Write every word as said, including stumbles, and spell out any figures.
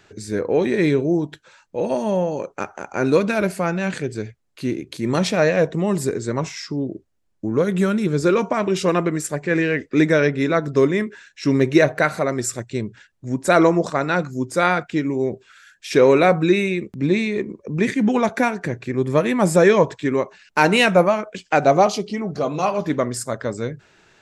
זה או יהירות, או אני לא יודע לפענח את זה, כי, כי מה שהיה אתמול זה, זה משהו שהוא הוא לא הגיוני, וזה לא פעם ראשונה במשחקי ליגה רגילה גדולים, שהוא מגיע ככה למשחקים. קבוצה לא מוכנה, קבוצה כאילו שעולה בלי, בלי, בלי חיבור לקרקע, כאילו דברים הזיות, כאילו, אני הדבר, הדבר שכאילו גמר אותי במשחק הזה,